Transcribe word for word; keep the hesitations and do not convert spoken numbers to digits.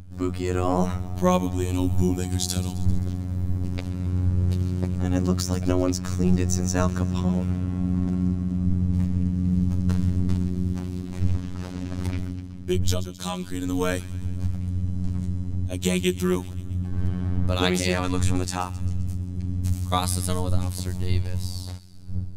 Spooky at all? Probably an old bootlegger's tunnel. And it looks like no one's cleaned it since Al Capone. Big chunk of concrete in the way. I can't get through. But Let I me can. see how it looks from the top. Cross the tunnel with Officer Davis.